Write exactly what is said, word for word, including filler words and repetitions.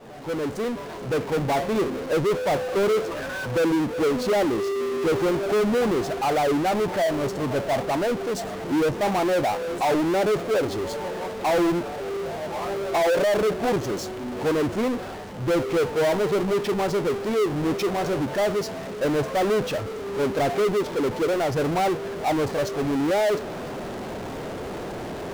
con el fin de combatir esos factores delincuenciales que son comunes a la dinámica de nuestros departamentos y de esta manera aunar esfuerzos, aun, ahorrar recursos con el fin de que podamos ser mucho más efectivos, mucho más eficaces en esta lucha contra aquellos que le quieren hacer mal a nuestras comunidades,